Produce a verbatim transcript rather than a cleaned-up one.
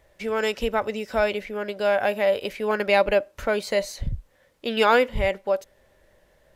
If you want to keep up with your code, if you want to go, okay, if you want to be able to process in your own head what